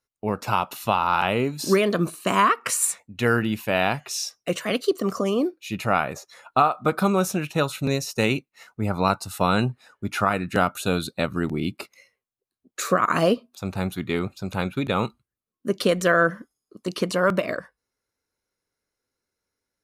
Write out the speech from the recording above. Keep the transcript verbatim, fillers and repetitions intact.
or top fives. Random facts. Dirty facts. I try to keep them clean. She tries. Uh, but come listen to Tales from the Estate. We have lots of fun. We try to drop shows every week. Try. Sometimes we do. Sometimes we don't. The kids are the kids are a bear.